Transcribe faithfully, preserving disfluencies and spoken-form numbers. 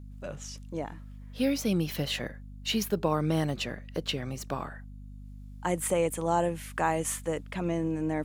this. Yeah. Here's Amy Fisher. She's the bar manager at Jeremy's bar. I'd say it's a lot of guys that come in and they're